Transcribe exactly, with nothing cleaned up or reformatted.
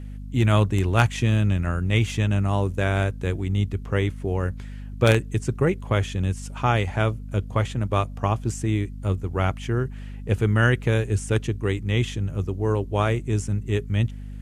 you know, the election and our nation and all of that that we need to pray for. But it's a great question. It's, hi, have a question about prophecy of the rapture. If America is such a great nation of the world, why isn't it mentioned?